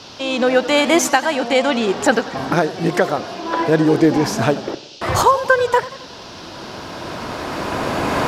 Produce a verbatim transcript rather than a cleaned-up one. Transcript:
の予定でしたが、予定通りちゃんとはいみっかかんやる予定です。はい。本当にた